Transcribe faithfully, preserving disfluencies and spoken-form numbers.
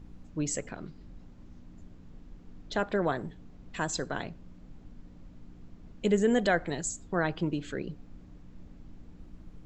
we succumb. Chapter one, Passerby. It is in the darkness where I can be free.